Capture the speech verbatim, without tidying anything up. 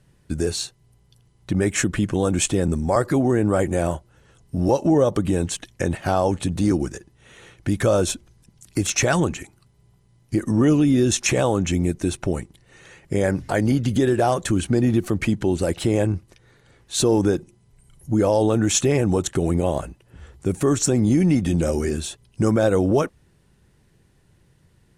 this to make sure people understand the market we're in right now, what we're up against, and how to deal with it. Because it's challenging. It really is challenging at this point. And I need to get it out to as many different people as I can so that we all understand what's going on. The first thing you need to know is no matter what